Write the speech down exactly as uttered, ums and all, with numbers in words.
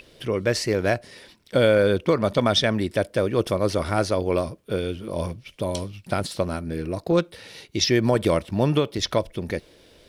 ról beszélve, Torma Tamás említette, hogy ott van az a ház, ahol a, a, a tánctanárnő lakott, és ő magyart mondott, és kaptunk egy